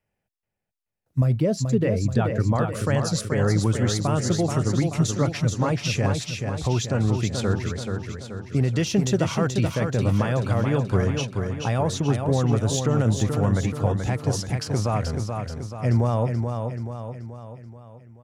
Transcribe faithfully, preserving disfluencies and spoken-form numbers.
My guest today, Doctor Mark Francis Berry, was responsible for the reconstruction of my chest post-unroofing surgery. In addition to the heart defect of a myocardial bridge, I also was born with a sternum deformity called pectus excavatum. And well,